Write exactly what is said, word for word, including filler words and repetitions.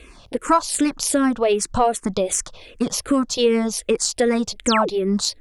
The cross slipped sideways past the disc, its courtiers, its stellated guardians.